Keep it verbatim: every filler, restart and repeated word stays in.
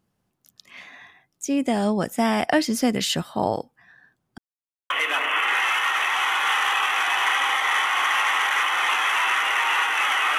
记得我在二十岁的时候